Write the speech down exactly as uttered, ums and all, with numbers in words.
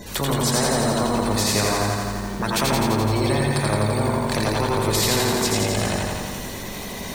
Tu non sai la tua professione, ma ciò non vuol dire, caro mio, che la tua professione non sia in te.